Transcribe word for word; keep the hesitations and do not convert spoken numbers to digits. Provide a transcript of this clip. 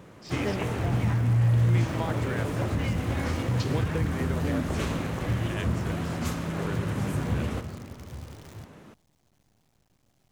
Sì, sì. I mean, mock draft. One thing they don't have is access.